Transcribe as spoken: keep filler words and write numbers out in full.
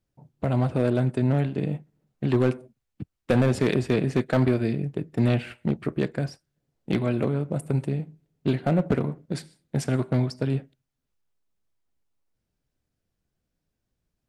para más adelante, ¿no? El de, el de igual tener ese, ese, ese cambio de, de tener mi propia casa. Igual lo veo bastante lejano, pero es, es algo que me gustaría.